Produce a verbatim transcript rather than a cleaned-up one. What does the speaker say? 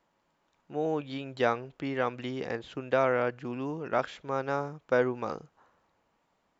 Mok Ying Jang P Ramlee and Sundarajulu Lakshmana Perumal